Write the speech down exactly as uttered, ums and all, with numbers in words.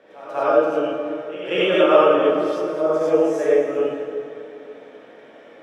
regionalen Hilfsorganisationszentren